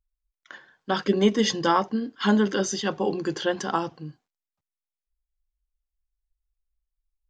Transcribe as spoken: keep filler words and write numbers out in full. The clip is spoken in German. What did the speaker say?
Nach genetischen Daten handelt es sich aber um getrennte Arten.